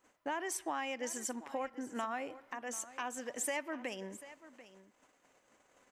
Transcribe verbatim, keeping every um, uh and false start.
That is why it is as important now as it has ever been